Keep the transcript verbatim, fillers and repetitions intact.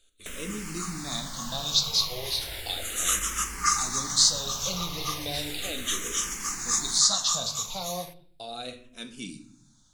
If any living man can manage this horse, I can. I won't say any living man can do it, but if such has the power, I am he.